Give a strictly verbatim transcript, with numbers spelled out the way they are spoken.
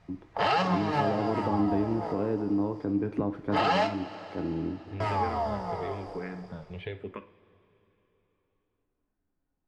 برضه عن بيومي فؤاد ان هو كان بيطلع في كذا عمل كان. انت كده معاك بيومي فؤاد، انا شايفه